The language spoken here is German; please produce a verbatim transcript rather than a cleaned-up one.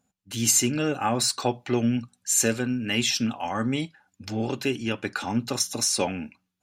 Die Singleauskopplung "Seven Nation Army" wurde ihr bekanntester Song.